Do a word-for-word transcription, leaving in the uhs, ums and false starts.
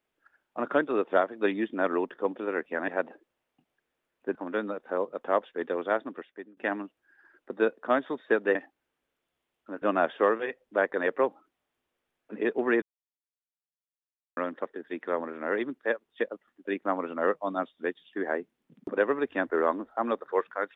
on account of the traffic, they're using that road to come to Letterkenny. I had to come down at top speed. I was asking for speeding cameras, but the council said they had done a survey back in April, and over eight, around fifty-three kilometres an hour, even fifty-three kilometres an hour on that stretch is too high. But everybody can't be wrong. I'm not the first council